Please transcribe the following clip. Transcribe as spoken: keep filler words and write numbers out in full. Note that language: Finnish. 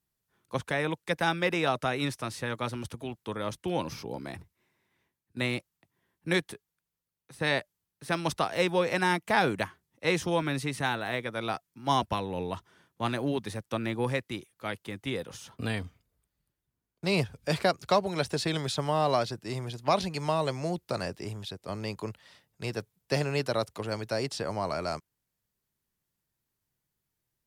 koska ei ollut ketään mediaa tai instanssia, joka semmoista kulttuuria olisi tuonut Suomeen. Niin nyt se semmoista ei voi enää käydä, ei Suomen sisällä eikä tällä maapallolla, vaan ne uutiset on niinku heti kaikkien tiedossa. Niin. Niin, ehkä kaupunkilaisten silmissä maalaiset ihmiset, varsinkin maalle muuttaneet ihmiset on niin kuin niitä, tehnyt niitä ratkaisuja, mitä itse omalla elämällä